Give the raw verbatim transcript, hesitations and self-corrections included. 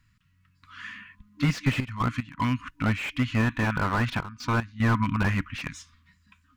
Dies geschieht häufig auch durch Stiche, deren erreichte Anzahl hier aber unerheblich ist.